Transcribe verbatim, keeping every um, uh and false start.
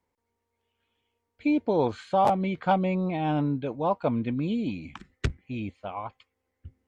People saw me coming and welcomed me, he thought.